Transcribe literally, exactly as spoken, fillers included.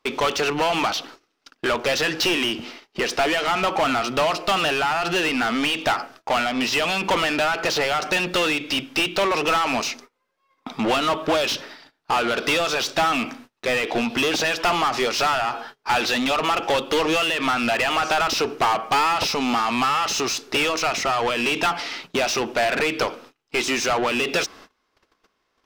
y coches bombas, lo que es el Chile, y está viajando con las dos toneladas de dinamita, con la misión encomendada que se gasten todititito los gramos. Bueno pues, advertidos están que de cumplirse esta mafiosada, al señor Marco Turbio le mandaría matar a su papá, a su mamá, a sus tíos, a su abuelita y a su perrito. Y si su abuelita